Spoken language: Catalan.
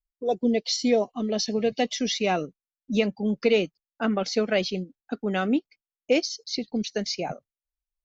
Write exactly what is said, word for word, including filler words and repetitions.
La connexió amb la Seguretat Social i, en concret, amb el seu règim econòmic, és circumstancial.